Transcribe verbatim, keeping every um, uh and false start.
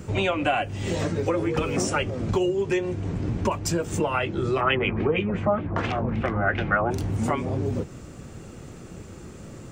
Me on that. What have we got inside? Golden butterfly lining. Where are you from? Um, from American Maryland. From